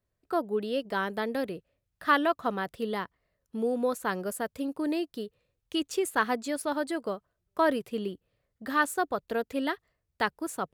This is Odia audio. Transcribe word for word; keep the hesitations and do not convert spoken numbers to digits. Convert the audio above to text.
ଗୁଡ଼ିଏ ଗାଁ ଦାଣ୍ଡରେ ଖାଲଖମା ଥିଲା, ମୁଁ ମୋ ସାଙ୍ଗସାଥୀଙ୍କୁ ନେଇକି କିଛି ସାହାଯ୍ୟ ସହଯୋଗ କରିଥିଲି, ଘାସପତ୍ର ଥିଲା ତାକୁ